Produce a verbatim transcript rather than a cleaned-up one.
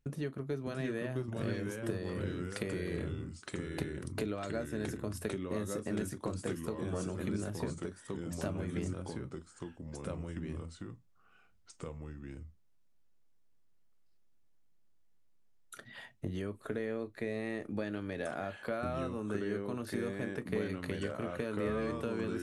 Yo creo que es buena idea, es buena este, idea que, que, que, que lo hagas en ese, conte hagas en ese contexto como en un gimnasio. Está muy bien. Está muy bien. Está muy bien. Yo creo que, bueno, mira, acá yo donde yo he conocido que, gente que, bueno, que mira, yo creo que al día de hoy todavía les